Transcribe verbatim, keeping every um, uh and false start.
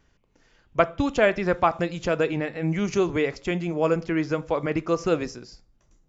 But two charities have partnered each other in an unusual way, exchanging volunteerism for medical services.